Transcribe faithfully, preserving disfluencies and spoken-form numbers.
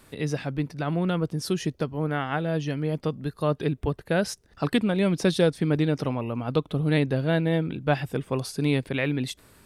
إذا حابين تدعمونا ما تنسوش تتابعونا على جميع تطبيقات البودكاست. حلقتنا اليوم تسجلت في مدينة رام الله مع دكتور هنيدة غانم، الباحث الفلسطينية في العلم الاجتماعي.